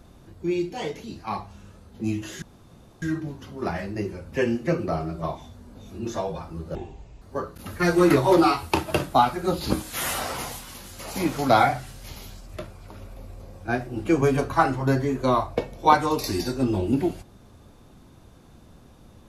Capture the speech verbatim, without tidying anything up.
为代替啊，你吃吃不出来那个真正的那个红烧丸子的味儿。开锅以后呢，把这个水滤出来。哎，你这回就看出来这个花椒水这个浓度。